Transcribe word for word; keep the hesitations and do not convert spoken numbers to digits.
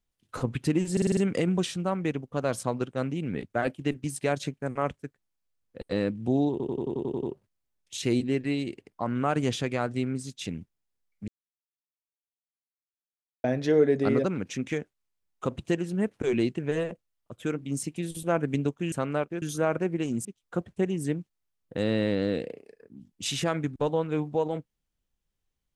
Kapitalizm en başından beri bu kadar saldırgan değil mi? Belki de biz gerçekten artık e, bu şeyleri anlar yaşa geldiğimiz için, Bence öyle değil. anladın mı? Çünkü kapitalizm hep böyleydi ve atıyorum bin sekiz yüzlerde, bin dokuz yüzlerde bile insan kapitalizm e, şişen bir balon ve bu balon